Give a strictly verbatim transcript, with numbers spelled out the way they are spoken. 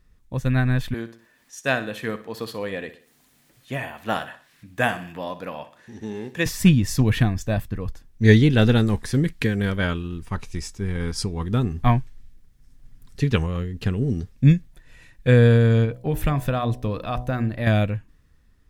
Och sen när den är slut ställer sig upp och så sa Erik, jävlar, den var bra. Mm. Precis så känns det efteråt. Jag gillade den också mycket när jag väl faktiskt eh, såg den. Ja. Tyckte den var kanon. Mm. Uh, och framförallt då att den är